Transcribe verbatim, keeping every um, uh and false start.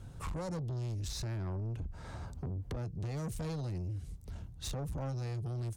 incredibly sound, but they are failing. So far, they have only